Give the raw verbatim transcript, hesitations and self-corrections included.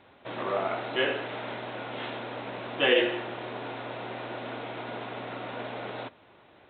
Alright, sit. Stay.